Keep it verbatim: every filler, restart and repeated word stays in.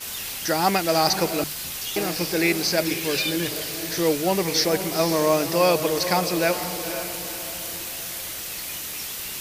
drama in the last couple of minutes. England took the lead in the seventy-first minute through a wonderful strike from Eleanor Ryan Doyle, but it was cancelled out.